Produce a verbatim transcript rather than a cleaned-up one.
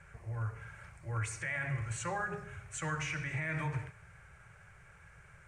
or, or stand with a sword. Sword should be handled